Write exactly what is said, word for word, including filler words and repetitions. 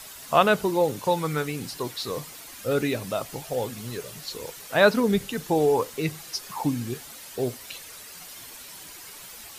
Han är på gång, kommer med vinst också. Örjan där på Hagmyren. Så nej, jag tror mycket på ett sju och